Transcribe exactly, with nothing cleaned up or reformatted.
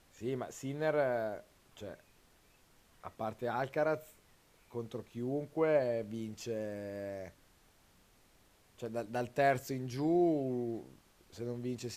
Sì, ma Sinner, cioè, a parte Alcaraz, contro chiunque vince, cioè dal, dal terzo in giù, se non vince